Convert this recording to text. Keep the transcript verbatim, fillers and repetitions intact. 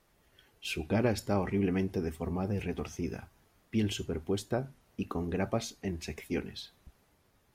Su cara está horriblemente deformada y retorcida, piel superpuesta y con grapas en secciones.